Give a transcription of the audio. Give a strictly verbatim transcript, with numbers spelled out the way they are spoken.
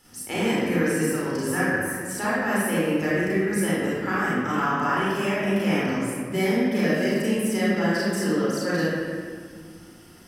And irresistible desserts. Start by saving thirty-three percent with Prime on all body care and candles. Then get a fifteen stem bunch of tulips for the